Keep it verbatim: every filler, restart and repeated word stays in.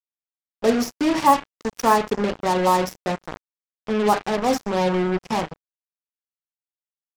but we still have to try to make their lives better in whatever small way we can.